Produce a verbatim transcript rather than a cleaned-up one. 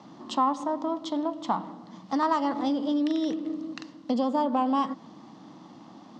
چهارصد و چهل و چهار. الان اگر اینمی اجازه رو بر من